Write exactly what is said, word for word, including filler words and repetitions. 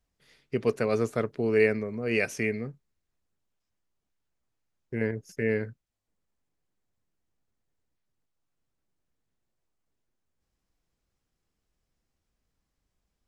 y pues te vas a estar pudriendo, ¿no? Y así, ¿no? Sí, sí,